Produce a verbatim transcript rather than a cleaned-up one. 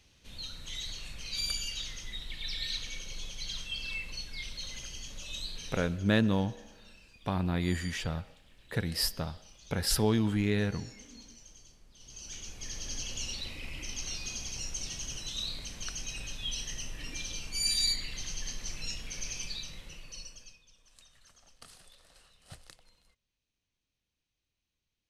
Pre meno Pána Ježiša Krista, pre svoju vieru.